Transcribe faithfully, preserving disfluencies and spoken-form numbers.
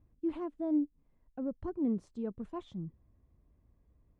You have, then, a repugnance to your profession?